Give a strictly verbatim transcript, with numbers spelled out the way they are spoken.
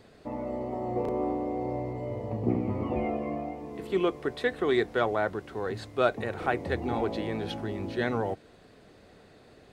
If you look particularly at Bell Laboratories, but at high technology industry in general,